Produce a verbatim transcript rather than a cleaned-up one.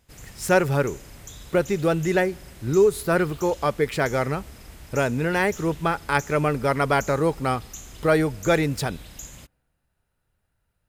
सर्भहरू प्रतिद्वन्द्वीलाई लो सर्भको अपेक्षा गर्न र निर्णायक रूपमा आक्रमण गर्नबाट रोक्न प्रयोग गरिन्छन्।